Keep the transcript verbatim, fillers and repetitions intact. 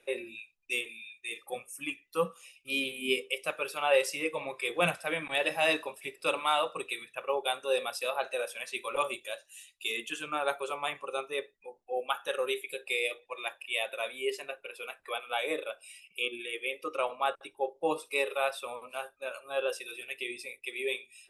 del, del, del conflicto y esta persona decide como que, bueno, está bien, me voy a alejar del conflicto armado porque me está provocando demasiadas alteraciones psicológicas, que de hecho es una de las cosas más importantes o, o más terroríficas que, por las que atraviesan las personas que van a la guerra. El evento traumático posguerra son una, una de las situaciones que viven, que viven